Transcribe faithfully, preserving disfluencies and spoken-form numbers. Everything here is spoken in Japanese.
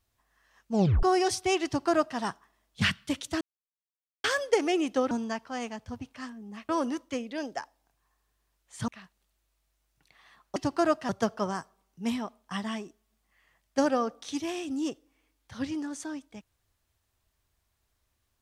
もう恋をしているところからやってきた。なんで目にどんな声が飛び交う中を縫っているんだ。そうか。ところから男は目を洗い、泥をきれいに取り除いて、